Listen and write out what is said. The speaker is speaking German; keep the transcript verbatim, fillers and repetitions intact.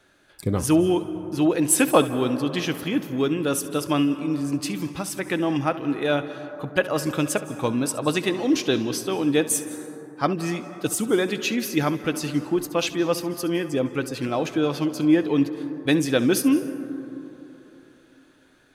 Genau. so, so entziffert wurden, so dechiffriert wurden, dass, dass man ihm diesen tiefen Pass weggenommen hat und er komplett aus dem Konzept gekommen ist, aber sich den umstellen musste. Und jetzt haben die dazugelernt, die Chiefs, sie haben plötzlich ein Kurzpassspiel, was funktioniert, sie haben plötzlich ein Laufspiel, was funktioniert, und wenn sie dann müssen,